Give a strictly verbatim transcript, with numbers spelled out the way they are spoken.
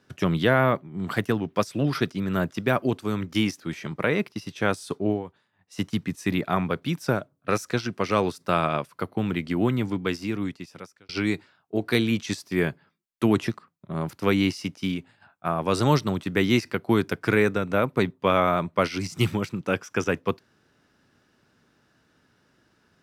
Тём, я, м, хотел бы послушать именно от тебя о твоем действующем проекте сейчас, о сети пиццерий "Амба Пицца". Расскажи, пожалуйста, в каком регионе вы базируетесь, расскажи о количестве точек, э, в твоей сети. А, возможно, у тебя есть какое-то кредо, да, по по по жизни, можно так сказать, под